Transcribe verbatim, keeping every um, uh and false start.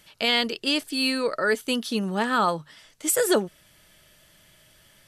And if you are thinking, wow, this is a